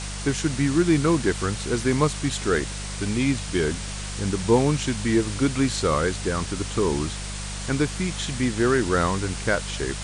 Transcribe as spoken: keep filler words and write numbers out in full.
There should be really no difference, as they must be straight, the knees big, and the bone should be of goodly size down to the toes, and the feet should be very round and cat-shaped.